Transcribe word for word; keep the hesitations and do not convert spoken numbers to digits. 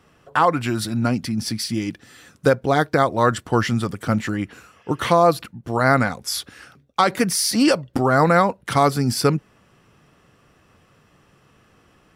outages in nineteen sixty-eight that blacked out large portions of the country or caused brownouts. I could see a brownout causing some